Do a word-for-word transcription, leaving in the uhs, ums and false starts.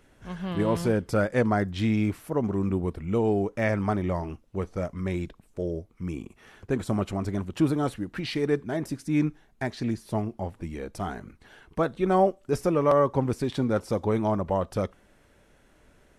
Mm-hmm. We also had uh, M I G from Rundu with Low and Manilong with uh, Made For Me. Thank you so much once again for choosing us. We appreciate it. nine sixteen, actually Song of the Year time. But, you know, there's still a lot of conversation that's uh, going on about uh,